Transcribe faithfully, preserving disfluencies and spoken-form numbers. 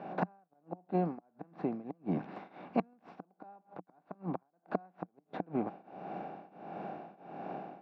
रंगों के माध्यम से मिलेंगे। इन सबका प्रकाशन भारत का सर्वेक्षण विभाग